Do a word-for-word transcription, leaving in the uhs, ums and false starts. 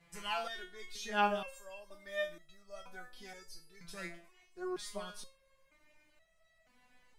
And I let a big shout out for all the men who do love their kids and do take their responsibility.